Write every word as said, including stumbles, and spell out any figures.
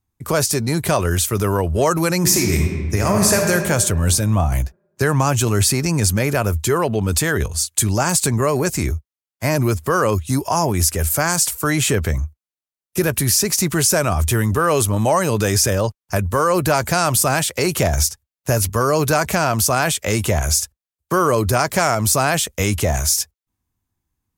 Requested new colors for their award-winning seating. They always have their customers in mind. Their modular seating is made out of durable materials to last and grow with you. And with Burrow, you always get fast, free shipping. Get up to sixty percent off during Burrow's Memorial Day sale at burrow.com slash ACAST. That's burrow.com slash ACAST. burrow.com slash ACAST.